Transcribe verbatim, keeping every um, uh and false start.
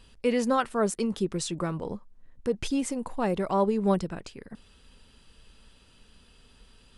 It is not for us innkeepers to grumble, but peace and quiet are all we want about here.